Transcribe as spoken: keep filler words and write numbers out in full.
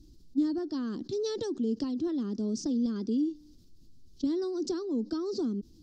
ညာဘက်ကထင်းညားတုတ်ကလေးကင်ထွက်လာတော့စိန်လာသည်ရန်လုံးအကြောင်းကိုကောင်းစွာ